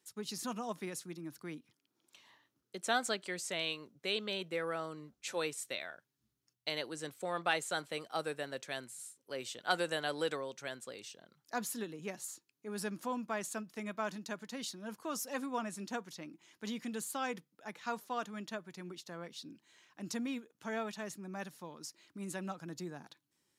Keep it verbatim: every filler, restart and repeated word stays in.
which is not an obvious reading of Greek. It sounds like you're saying they made their own choice there, and it was informed by something other than the translation, other than a literal translation. Absolutely, yes. It was informed by something about interpretation. And of course, everyone is interpreting, but you can decide like how far to interpret in which direction. And to me, prioritizing the metaphors means I'm not going to do that.